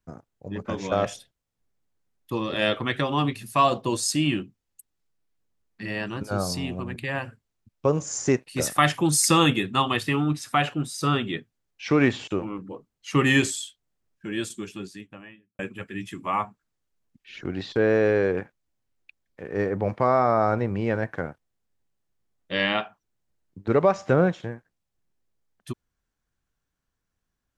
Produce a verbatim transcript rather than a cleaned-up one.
Ah, uma Pipa eu cachaça. gosto. To- é, como é que é o nome que fala? Toucinho? É, não é toucinho, como é Não. que é? Que se Panceta. faz com sangue. Não, mas tem um que se faz com sangue. Chouriço. O- Chouriço. Chouriço gostosinho também. É de aperitivar. Chouriço é, é, é bom pra anemia, né, cara? É. Dura bastante, né?